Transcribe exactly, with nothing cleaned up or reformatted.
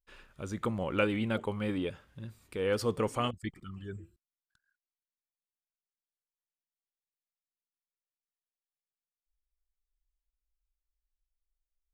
Así como La Divina Comedia, ¿eh? Que es otro fanfic también.